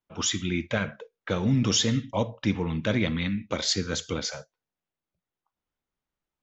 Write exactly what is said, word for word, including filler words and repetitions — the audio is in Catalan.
possibilitat que un docent opti voluntàriament per ser desplaçat.